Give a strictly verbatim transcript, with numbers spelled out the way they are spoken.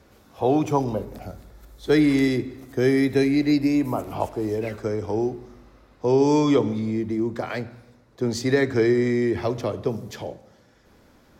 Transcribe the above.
好聰明嚇，所以佢對於呢啲文學嘅嘢咧，佢好好容易了解，同時咧佢口才都唔錯。